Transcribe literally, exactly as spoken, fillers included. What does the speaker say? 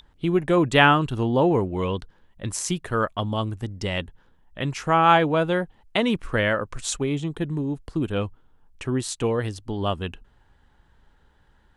he would go down to the lower world and seek her among the dead, and try whether any prayer or persuasion could move Pluto to restore his beloved.